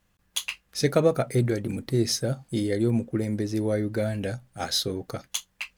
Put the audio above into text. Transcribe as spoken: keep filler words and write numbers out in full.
Ssekabaka Edward Muteesa ye yali omukulembeze wa Uganda asooka.